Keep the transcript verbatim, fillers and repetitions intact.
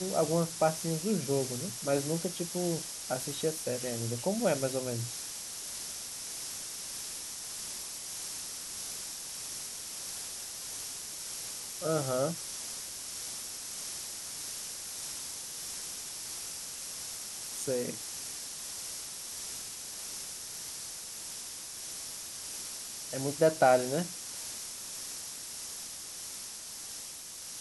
algumas partes do jogo, né? Mas nunca, tipo, assisti a série ainda. Como é, mais ou menos? Aham. Sei. É muito detalhe, né?